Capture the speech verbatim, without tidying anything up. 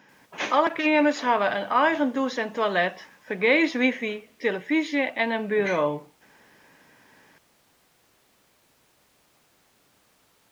Alle keamers hawwe in eigen dûs en toilet, fergees wifi, telefyzje en in buro.